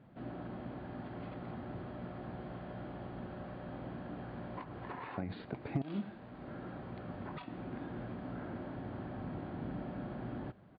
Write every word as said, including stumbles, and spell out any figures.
Place the pin.